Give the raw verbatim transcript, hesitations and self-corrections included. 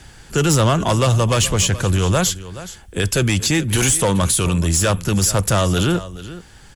zaman Allah'la baş başa kalıyorlar. E, tabii ki dürüst olmak zorundayız. Yaptığımız hataları